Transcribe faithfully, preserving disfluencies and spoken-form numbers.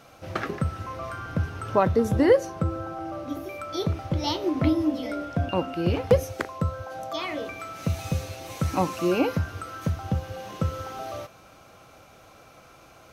What is this? This is eggplant brinjal. Okay. This? Carrot. Okay.